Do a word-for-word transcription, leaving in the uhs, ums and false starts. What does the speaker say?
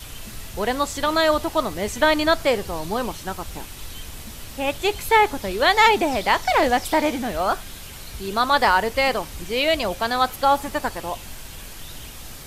俺の知らない男の飯代になっているとは思いもしなかったよ。ケチくさいこと言わないで。だから浮気されるのよ。今まである程度自由にお金は使わせてたけど、